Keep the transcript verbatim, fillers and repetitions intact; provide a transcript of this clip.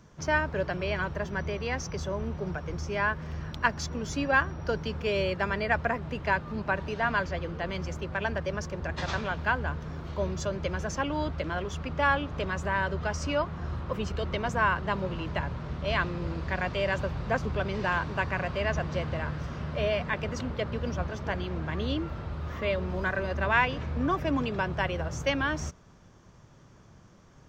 però també hi ha altres matèries que són competència exclusiva, tot i que de manera pràctica compartida amb els ajuntaments. I estic parlant de temes que hem tractat amb l'alcalde, com són temes de salut, tema de l'hospital, temes d'educació o fins i tot temes de, de mobilitat, eh, amb carreteres, desdoblament de, de carreteres, etcètera. Eh, aquest és l'objectiu que nosaltres tenim, venir, fer una reunió de treball, no fem un inventari dels temes,